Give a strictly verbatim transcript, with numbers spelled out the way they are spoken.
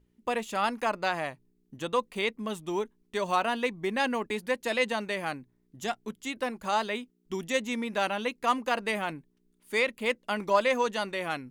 ਪਰੇਸ਼ਾਨ ਕਰਦਾ ਹੈ ਜਦੋਂ ਖੇਤ ਮਜ਼ਦੂਰ ਤਿਉਹਾਰਾਂ ਲਈ ਬਿਨਾਂ ਨੋਟਿਸ ਦੇ ਚਲੇ ਜਾਂਦੇ ਹਨ ਜਾਂ ਉੱਚੀ ਤਨਖ਼ਾਹ ਲਈ ਦੂਜੇ ਜ਼ਿਮੀਂਦਾਰਾਂ ਲਈ ਕੰਮ ਕਰਦੇ ਹਨ। ਫਿਰ ਖੇਤ ਅਣਗੌਲੇ ਹੋ ਜਾਂਦੇ ਹਨ।